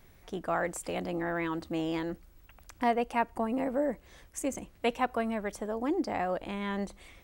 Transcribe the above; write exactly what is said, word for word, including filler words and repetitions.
key guards standing around me, and uh, they kept going over, excuse me, they kept going over to the window, and